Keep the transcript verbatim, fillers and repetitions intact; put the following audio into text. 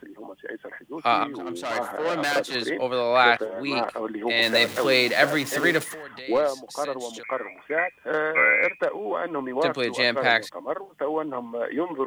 اللي هم سي ايسر حدوثي. Uh, I'm, I'm sorry, four matches over the last week, and they've played every three to four days. ومقرر ومقرر مساعد ارتأوا انهم يواصلوا. Simply a jam-packed. ارتأوا انهم ينظروا